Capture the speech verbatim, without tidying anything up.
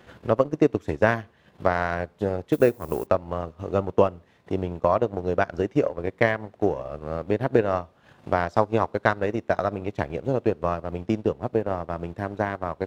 nó vẫn cứ tiếp tục xảy ra. Và trước đây khoảng độ tầm gần một tuần thì mình có được một người bạn giới thiệu về cái cam của bên hát bê rờ. Và sau khi học cái cam đấy thì tạo ra mình cái trải nghiệm rất là tuyệt vời, và mình tin tưởng hát bê rờ và mình tham gia vào cái